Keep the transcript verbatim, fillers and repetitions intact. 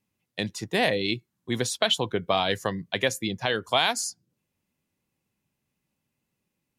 And today, we have a special goodbye from, I guess, the entire class.